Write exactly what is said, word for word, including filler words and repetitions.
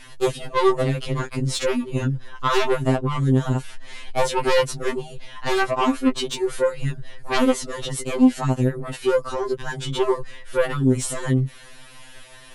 If you already cannot constrain him, I know that well enough. As regards money, I have offered to do for him quite as much as any father would feel called upon to do for an only son.